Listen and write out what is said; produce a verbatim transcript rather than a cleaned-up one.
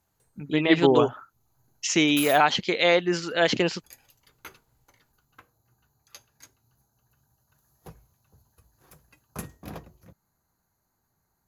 Ele Bem me de ajudou. boa. Sim, acho que é, eles, acho que eles